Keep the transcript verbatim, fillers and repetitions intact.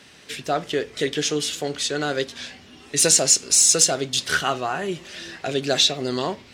Futable que quelque chose fonctionne avec, et ça, ça, ça c'est avec du travail, avec de l'acharnement.